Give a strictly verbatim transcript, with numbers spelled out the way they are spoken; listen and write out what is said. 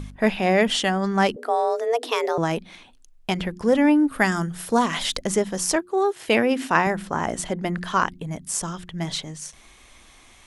Her hair shone like gold in the candlelight, and her glittering crown flashed as if a circle of fairy fireflies had been caught in its soft meshes.